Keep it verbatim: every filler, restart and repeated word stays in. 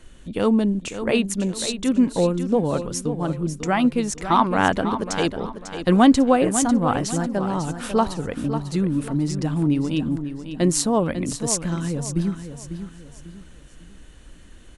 Yeoman, tradesman, student, or lord was the one who drank his comrade under the table, and went away at sunrise like a lark, fluttering with dew from his downy wing, and soaring into the sky of beauty.